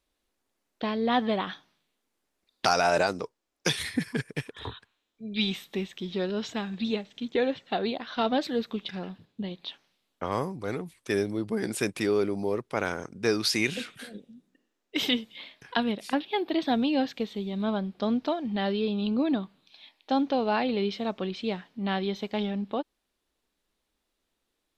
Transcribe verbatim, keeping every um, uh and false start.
Taladra. Taladrando. Viste, es que yo lo sabía, es que yo lo sabía. Jamás lo he escuchado, de hecho. Ah, bueno, tienes muy buen sentido del humor para deducir. A ver, habían tres amigos que se llamaban Tonto, Nadie y Ninguno. Tonto va y le dice a la policía, nadie se cayó en pot.